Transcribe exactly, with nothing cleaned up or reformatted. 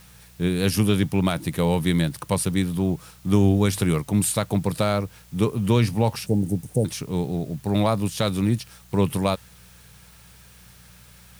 ajuda diplomática, obviamente, que possa vir do, do exterior, como se está a comportar do, dois blocos como importantes, o, o, por um lado os Estados Unidos, por outro lado